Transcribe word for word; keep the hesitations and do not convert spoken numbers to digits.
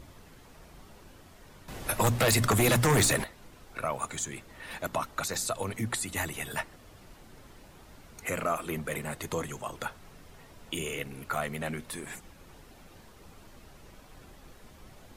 Ottaisitko vielä toisen? Rauha kysyi. Pakkasessa on yksi jäljellä. Herra Lindberg näytti torjuvalta. En kai minä nyt...